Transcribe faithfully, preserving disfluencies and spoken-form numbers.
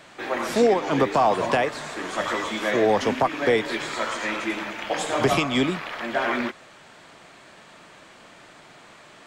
voor een bepaalde tijd. Voor zo'n pak beet begin juli.